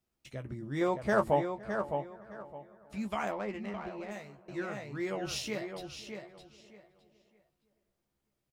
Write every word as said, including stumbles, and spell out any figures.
You got to be real careful. Real careful. careful. If you violate an N D A, you're real shit. Real shit.